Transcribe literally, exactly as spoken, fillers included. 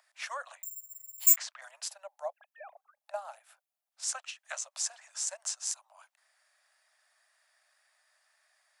Shortly, he experienced an abrupt dive, such as upset his senses somewhat.